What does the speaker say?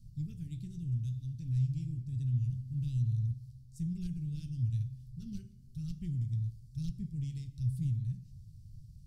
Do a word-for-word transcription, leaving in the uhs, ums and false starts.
ഇവ കഴിക്കുന്നത് കൊണ്ട് നമുക്ക് ലൈംഗിക ഉത്തേജനമാണ് ഉണ്ടാകുന്നതെന്ന്. സിമ്പിളായിട്ടൊരു ഉദാഹരണം പറയാം. നമ്മൾ കാപ്പി കുടിക്കുന്നു. കാപ്പിപ്പൊടിയിലെ കഫീനിന്